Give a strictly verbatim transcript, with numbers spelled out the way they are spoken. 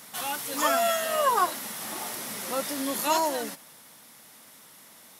Wat een nogal.